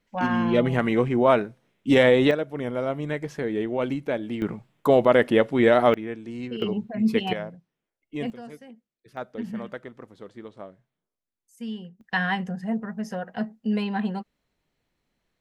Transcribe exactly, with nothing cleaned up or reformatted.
y a mis Wow. amigos igual. Y a ella le ponían la lámina que se veía igualita al libro, como para que ella pudiera abrir el Sí, libro te y chequear. entiendo. Y entonces, Entonces, exacto, ahí se ujú, nota que el profesor sí lo sabe. sí. Ah, entonces el profesor, ah, me imagino